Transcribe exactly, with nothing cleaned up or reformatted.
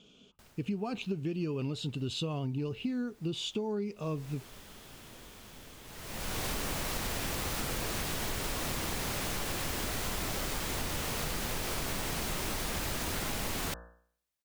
If you watch the video and listen to the song, you'll hear the story of the